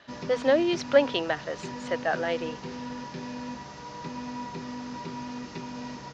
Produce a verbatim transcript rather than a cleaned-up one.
"There's no use blinking matters," said that lady.